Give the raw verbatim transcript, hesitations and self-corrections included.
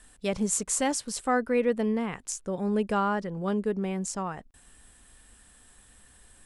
Yet his success was far greater than Nat's, though only God and one good man saw it.